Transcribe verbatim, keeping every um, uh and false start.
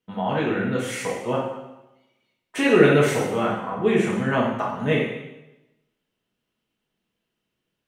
毛这个人的手段。这个人的手段啊，为什么让党内